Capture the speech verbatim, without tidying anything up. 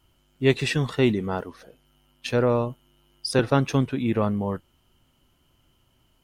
یکیشون خیلی معروفه. چرا؟ صرفاً چون تو ایران مرد